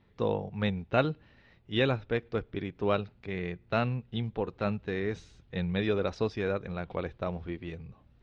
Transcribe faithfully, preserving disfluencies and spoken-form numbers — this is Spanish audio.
aspecto mental y el aspecto espiritual que tan importante es en medio de la sociedad en la cual estamos viviendo.